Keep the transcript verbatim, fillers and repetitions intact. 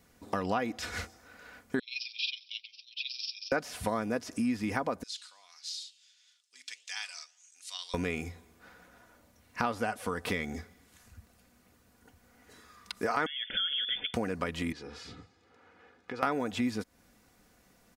our light. That's fun. That's easy. How about this cross? Will you pick that up and follow me? How's that for a king? Yeah, I'm appointed by Jesus because I want Jesus